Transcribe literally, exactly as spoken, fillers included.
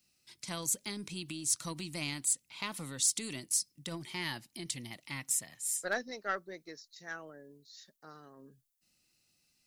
tells M P B's Kobe Vance half of her students don't have internet access. But I think our biggest challenge um,